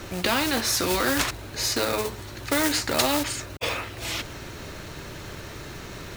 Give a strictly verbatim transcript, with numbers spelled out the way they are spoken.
dinosaur. So first off,